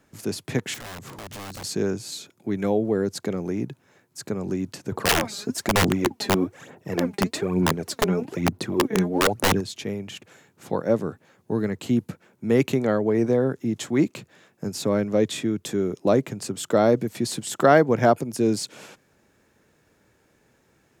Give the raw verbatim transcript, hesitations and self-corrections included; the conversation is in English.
this picture of who Jesus is, we know where it's going to lead. It's going to lead to the cross. It's going to lead to an empty tomb, and it's going to lead to a world that is changed forever. We're going to keep making our way there each week, and so I invite you to like and subscribe. If you subscribe, what happens is